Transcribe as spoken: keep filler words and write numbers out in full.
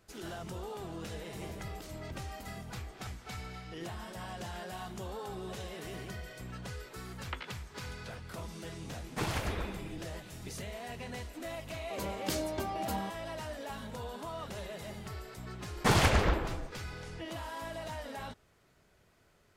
L'amore, la la la l'amore, da kommen dann Gefühle, wie sehr nicht mehr geht. La la la l'amore, la la la la.